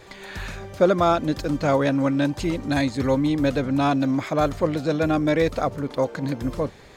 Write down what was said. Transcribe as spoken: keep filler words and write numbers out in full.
فلما نتنتاوين وننتي نايزلومي مدبنا نمحلال فل زلنا مريت أبلوتو كنهب نفوت